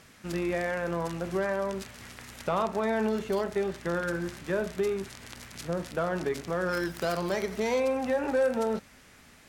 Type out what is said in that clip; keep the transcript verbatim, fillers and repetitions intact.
In the air and on the ground. Stop wearing those short tail skirts. Just be those darn big flirts. That'll make a change in business.